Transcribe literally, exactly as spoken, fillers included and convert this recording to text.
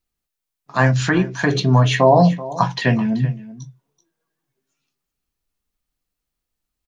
I'm free pretty much all afternoon.